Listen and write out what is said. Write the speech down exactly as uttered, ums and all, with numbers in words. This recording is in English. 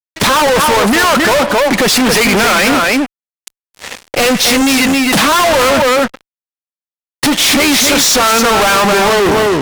power for a miracle because she was eighty-nine, and she needed power to chase the sun around the road.